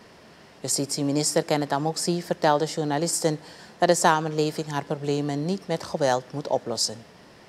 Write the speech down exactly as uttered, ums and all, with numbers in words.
Justitieminister Kenneth Amoksi vertelde journalisten dat de samenleving haar problemen niet met geweld moet oplossen.